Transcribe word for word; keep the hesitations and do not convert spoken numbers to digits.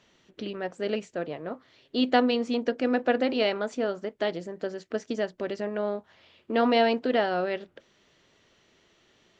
clímax de la historia, ¿no? Y también siento que me perdería demasiados detalles, entonces pues quizás por eso no, no me he aventurado a ver